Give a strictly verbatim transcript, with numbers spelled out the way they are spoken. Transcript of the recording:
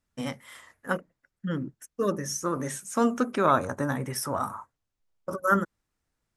ね。あ、うん。そうです、そうです。その時はやってないですわ。大人にな